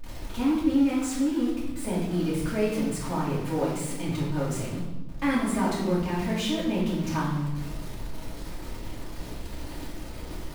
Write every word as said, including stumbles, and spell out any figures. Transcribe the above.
Can't be next week, said Edith Creighton's quiet voice, interposing. Anna's got to work out her shirt-making time.